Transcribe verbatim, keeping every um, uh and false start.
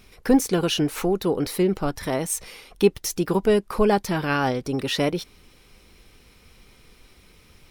künstlerischen Foto- und Filmporträts gibt die Gruppe Kollateral den Geschädigten